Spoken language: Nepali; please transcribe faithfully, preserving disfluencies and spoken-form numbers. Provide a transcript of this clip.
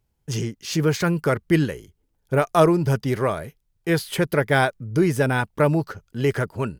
जी शिवशङ्कर पिल्लै र अरुन्धती रोय यस क्षेत्रका दुईजना प्रमुख लेखक हुन्।